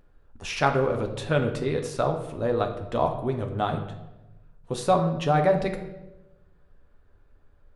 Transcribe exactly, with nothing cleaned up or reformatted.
The shadow of eternity itself lay like the dark wing of night. For some gigantic